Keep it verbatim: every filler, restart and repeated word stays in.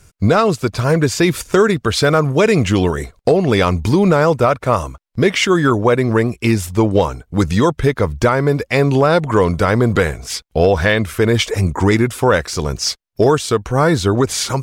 Now's the time to save thirty percent on wedding jewelry, only on Blue Nile dot com. Make sure your wedding ring is the one with your pick of diamond and lab-grown diamond bands, all hand-finished and graded for excellence. Or surprise her with something